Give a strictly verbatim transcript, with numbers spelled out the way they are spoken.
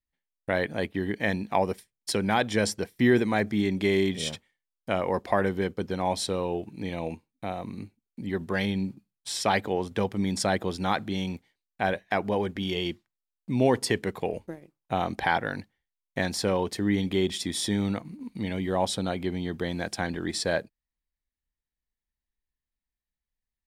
right? Like you're, and all the, so not just the fear that might be engaged yeah. uh, or part of it, but then also, you know, um, your brain cycles, dopamine cycles, not being at, at what would be a more typical right. um, pattern. And so to re-engage too soon, you know, you're also not giving your brain that time to reset.